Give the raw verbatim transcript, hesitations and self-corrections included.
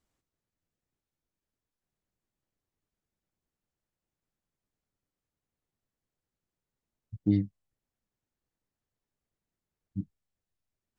أكيد.